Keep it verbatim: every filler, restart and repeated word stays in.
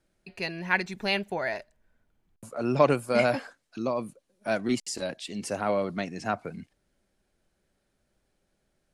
And how did you plan for it? A lot of uh, a lot of uh, research into how I would make this happen.